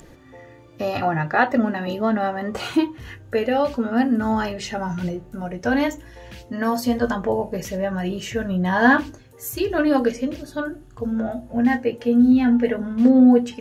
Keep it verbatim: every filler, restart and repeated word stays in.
Eh, bueno, acá tengo un amigo nuevamente, pero como ven no hay ya más moretones. No siento tampoco que se vea amarillo ni nada. Sí, lo único que siento son como una pequeña, pero muy chiquita